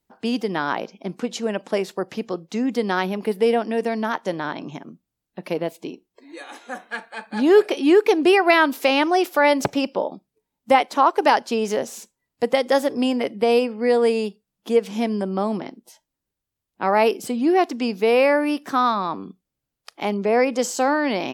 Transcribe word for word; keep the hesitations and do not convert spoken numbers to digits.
be denied and put you in a place where people do deny him because they don't know they're not denying him. Okay, that's deep. Yeah. you, you can be around family, friends, people that talk about Jesus, but that doesn't mean that they really give him the moment. All right? So you have to be very calm and very discerning